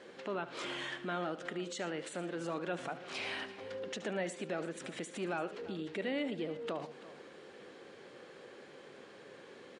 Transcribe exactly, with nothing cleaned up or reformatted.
Ova mala otkrića Aleksandra Zografa. četrnaesti Beogradski festival igre je u toku.